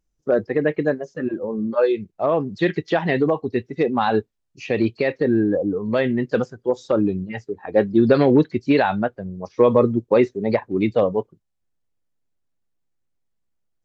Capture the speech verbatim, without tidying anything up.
فانت كده كده الناس الاونلاين اه شركه شحن يا دوبك، وتتفق مع الشركات ال- الاونلاين ان انت بس توصل للناس والحاجات دي، وده موجود كتير عامه، المشروع برضو كويس ونجح وليه طلباته.